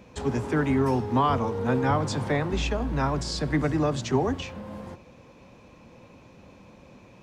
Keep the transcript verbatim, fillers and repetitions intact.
with a thirty-year-old model. Now, now it's a family show? Now it's Everybody Loves George?